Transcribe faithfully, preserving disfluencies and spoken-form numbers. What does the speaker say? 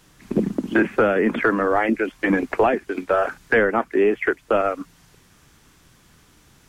this uh, interim arrangement's been in place, and uh, fair enough, the airstrip's um,